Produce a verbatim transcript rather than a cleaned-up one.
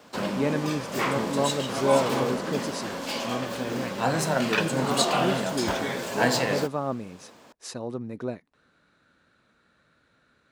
The enemies did not long observe those courtesies, none of their rank. 많은 사람들이 존중시키는 안시를. Head of armies seldom neglect